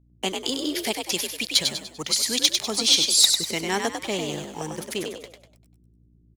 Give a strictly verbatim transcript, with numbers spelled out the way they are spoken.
An ineffective pitcher would switch positions with another player on the field.